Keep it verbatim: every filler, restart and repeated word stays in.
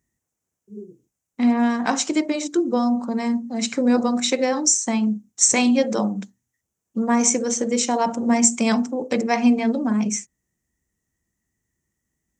É, acho que depende do banco, né? Acho que o meu banco chega a uns cem, cem redondo. Mas se você deixar lá por mais tempo, ele vai rendendo mais.